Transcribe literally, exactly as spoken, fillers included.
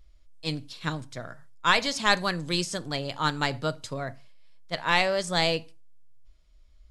encounter. I just had one recently on my book tour that I was like,